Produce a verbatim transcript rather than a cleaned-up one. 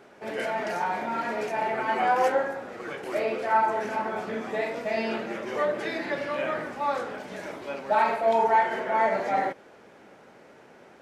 Eight hours number two sixteen. Dyko record fire.